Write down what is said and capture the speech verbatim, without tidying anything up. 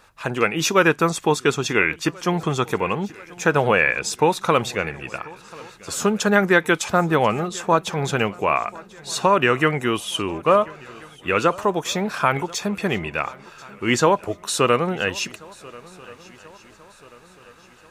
한 주간 이슈가 됐던 스포츠계 소식을 집중 분석해보는 최동호의 스포츠 칼럼 시간입니다. 순천향대학교 천안병원 소아청소년과 서려경 교수가 여자 프로복싱 한국 챔피언입니다. 의사와 복서라는